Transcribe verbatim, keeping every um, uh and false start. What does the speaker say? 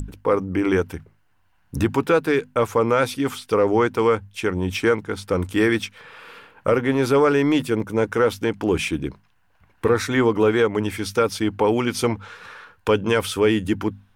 партбилеты. Депутаты Афанасьев, Старовойтова, Черниченко, Станкевич организовали митинг на Красной площади. Прошли во главе манифестации по улицам, подняв свои депутаты